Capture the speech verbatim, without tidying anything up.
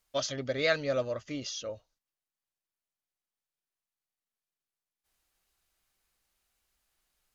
La vostra libreria è il mio lavoro fisso.